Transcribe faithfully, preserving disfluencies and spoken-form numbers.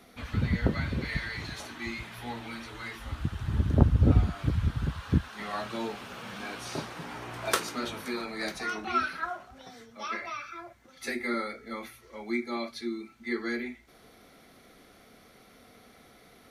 I think everybody in the Bay Area just to be four wins away from uh, you know, our goal, and that's that's a special feeling. We got to take a week. Okay, take a you know a week off to get ready.